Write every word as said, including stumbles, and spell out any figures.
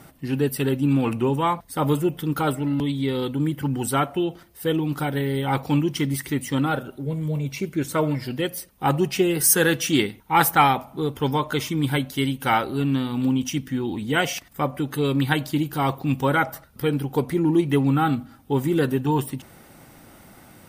județele din Moldova. S-a văzut în cazul lui Dumitru Buzatu felul în care a conduce discreționar un municipiu sau un județ aduce sărăcie. Asta provoacă și Mihai Chirica în municipiul Iași. Faptul că Mihai Chirica a cumpărat pentru copilul lui de un an o vilă de două sute